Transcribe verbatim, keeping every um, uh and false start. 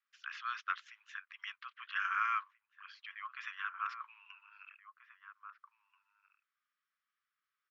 eso de estar sin sentimientos, pues ya, pues yo digo que sería más como un, digo que sería más como un